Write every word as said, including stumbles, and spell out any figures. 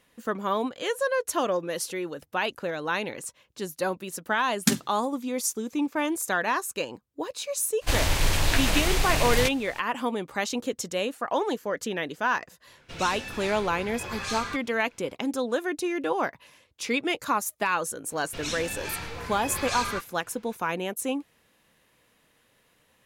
from home isn't a total mystery with Byte Clear aligners. Just don't be surprised if all of your sleuthing friends start asking, what's your secret? Begin by ordering your at-home impression kit today for only fourteen ninety-five dollars. Byte Clear aligners are doctor-directed and delivered to your door. Treatment costs thousands less than braces. Plus, they offer flexible financing,